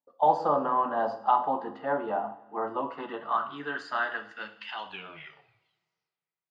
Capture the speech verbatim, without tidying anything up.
also known as apodicteria, were located on either side of the caldeireu.